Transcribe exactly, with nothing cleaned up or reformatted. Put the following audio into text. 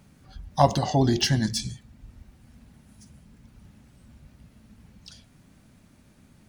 of the Holy Trinity.